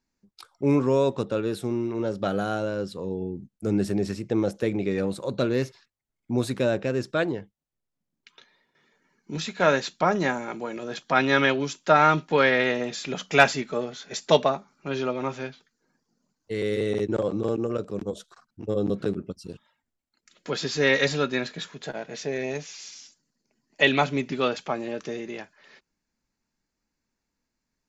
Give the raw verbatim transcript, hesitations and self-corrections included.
un rock o tal vez un- unas baladas o donde se necesite más técnica, digamos, o tal vez música de acá de España. Música de España. Bueno, de España me gustan pues los clásicos. Estopa, no sé si lo conoces. Eh, no, no, no la conozco, no, no tengo el placer. Pues ese, ese lo tienes que escuchar. Ese es el más mítico de España, yo te diría.